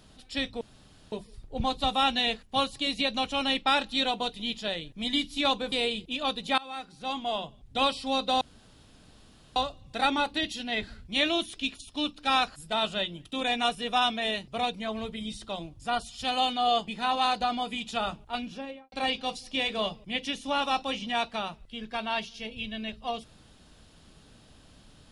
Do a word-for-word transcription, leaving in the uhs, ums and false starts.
umocowanych w Polskiej Zjednoczonej Partii Robotniczej, Milicji Obywatelskiej i oddziałach Z O M O doszło do dramatycznych, nieludzkich w skutkach zdarzeń, które nazywamy zbrodnią lubińską. Zastrzelono Michała Adamowicza, Andrzeja Trajkowskiego, Mieczysława Poźniaka, kilkanaście innych osób.